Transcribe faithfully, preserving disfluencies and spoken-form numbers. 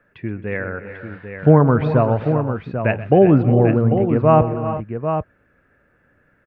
to their, to their former self, former self that Bull is more willing to give up, to give up.